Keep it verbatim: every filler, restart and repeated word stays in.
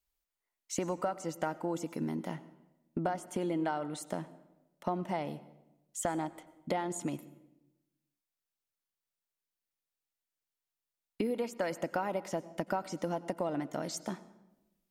Sivu kaksisataakuusikymmentä. Bastillin laulusta. Pompeii. Sanat Dan Smith. yhdestoista kahdeksatta kaksituhattakolmetoista.